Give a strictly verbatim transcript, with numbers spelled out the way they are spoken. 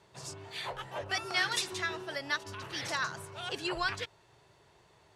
But no one is powerful enough to defeat us. If you want to...